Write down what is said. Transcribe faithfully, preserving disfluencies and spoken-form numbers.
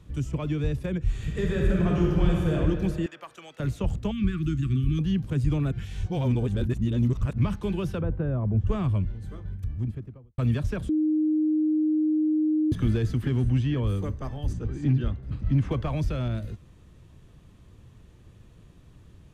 Sur Radio V F M et V F M radio point F R. Le conseiller départemental sortant, maire de Vire-Normandie, président de la Marc-André Sabater. Bonsoir. Bonsoir. Vous ne fêtez pas votre anniversaire? Est-ce que vous avez soufflé vos bougies Une euh, fois par an, ça c'est bien. Une fois par an, ça...